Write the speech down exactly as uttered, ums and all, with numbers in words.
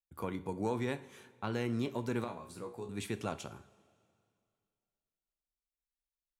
Coli po głowie, ale nie oderwała wzroku od wyświetlacza.